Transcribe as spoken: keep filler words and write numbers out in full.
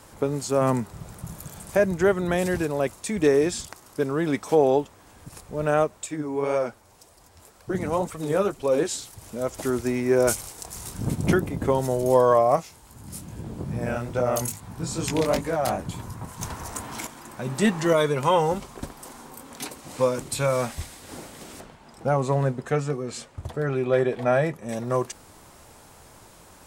Um, hadn't driven Maynard in like two days. Been really cold. Went out to uh, bring it home from the other place after the uh, turkey coma wore off. And um, this is what I got. I did drive it home, but uh, that was only because it was fairly late at night and no